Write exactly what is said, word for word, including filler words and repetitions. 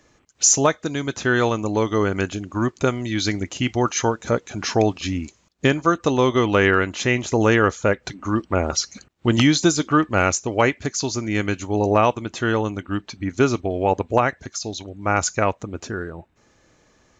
Select the new material in the logo image and group them using the keyboard shortcut control G. Invert the logo layer and change the layer effect to group mask. When used as a group mask, the white pixels in the image will allow the material in the group to be visible, while the black pixels will mask out the material.